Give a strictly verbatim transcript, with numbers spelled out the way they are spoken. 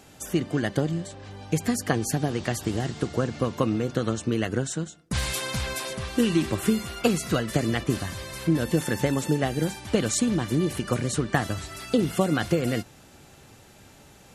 circulatorios? ¿Estás cansada de castigar tu cuerpo con métodos milagrosos? Lipofit es tu alternativa. No te ofrecemos milagros, pero sí magníficos resultados. Infórmate en el